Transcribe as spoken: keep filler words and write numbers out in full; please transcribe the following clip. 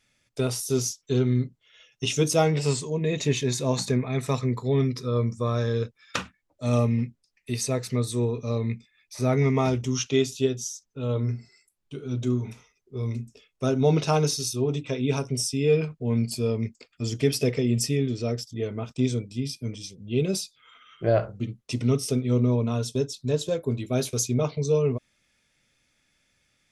dass das, ähm, ich würde sagen, dass es unethisch ist aus dem einfachen Grund, ähm, weil, ähm, ich sag's mal so, ähm, sagen wir mal, du stehst jetzt, ähm, du, äh, du ähm, weil momentan ist es so, die K I hat ein Ziel und ähm, also du gibst der K I ein Ziel, du sagst dir, mach dies und dies und dies und jenes. Ja, Be- Die benutzt dann ihr neuronales Netz- Netzwerk und die weiß, was sie machen soll,